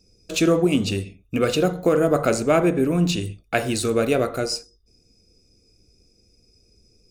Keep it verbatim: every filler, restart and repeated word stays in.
kiro bwingi nibakira kukorera abakazi baabo ebirungi ah'izooba ry'abakazi.